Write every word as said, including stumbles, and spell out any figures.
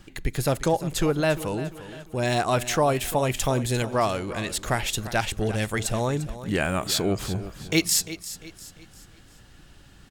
because I've gotten to a level where I've tried five times in a row and it's crashed to the dashboard every time. Yeah, that's awful. It's... it's, it's